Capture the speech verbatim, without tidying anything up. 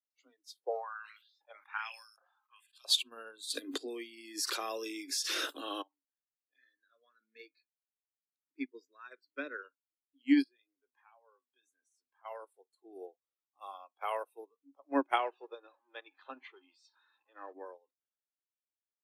transform, empower customers, employees, colleagues, um, and I want to make people's lives better using the power of business. It's a powerful tool, uh, powerful, more powerful than many countries in our world.